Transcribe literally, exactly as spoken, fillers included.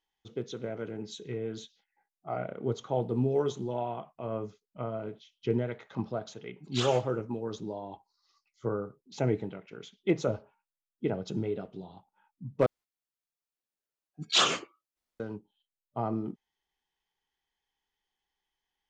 bits of evidence is uh, what's called the Moore's law of uh, genetic complexity. You've all heard of Moore's law for semiconductors. It's a, you know, it's a made-up law, but um,